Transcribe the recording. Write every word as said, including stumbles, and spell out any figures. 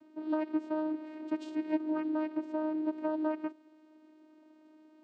Microphone, microphone, microphone, microphone.